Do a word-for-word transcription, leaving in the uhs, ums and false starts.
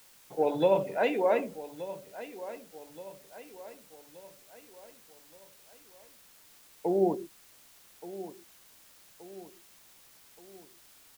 والله ايوه ايوه والله ايوه ايوه والله ايوه ايوه والله ايوه ايوه والله ايوه ايوه. قول قول قول قول.